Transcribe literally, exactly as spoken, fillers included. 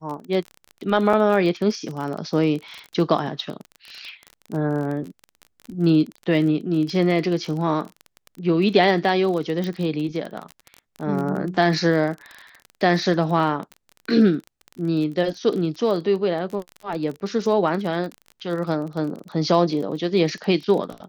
啊，也慢慢慢慢也挺喜欢的，所以就搞下去了。嗯，你对你你现在这个情况有一点点担忧，我觉得是可以理解的。嗯，但是但是的话，你的做你做的对未来的规划也不是说完全就是很很很消极的，我觉得也是可以做的。